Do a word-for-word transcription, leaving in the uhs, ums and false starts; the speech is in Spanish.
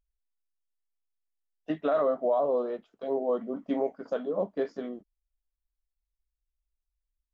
Sí, claro, he jugado. De hecho, tengo el último que salió, que es el